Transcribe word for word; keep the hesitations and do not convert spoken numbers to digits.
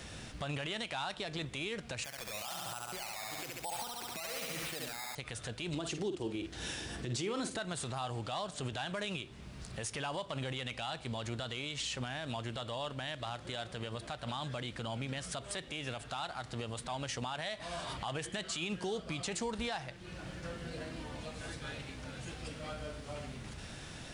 बनगढ़िया ने कहा कि अगले डेढ़ दशक के दौरान भारतीय आबादी के बहुत बड़े हिस्से में आर्थिक स्थिति मजबूत होगी, जीवन स्तर में सुधार होगा और सुविधाएं बढ़ेंगी। इसके अलावा पनगड़िया ने कहा कि मौजूदा देश में मौजूदा दौर में भारतीय अर्थव्यवस्था तमाम बड़ी इकोनॉमी में सबसे तेज रफ्तार अर्थव्यवस्थाओं में शुमार है। अब इसने चीन को पीछे छोड़ दिया है।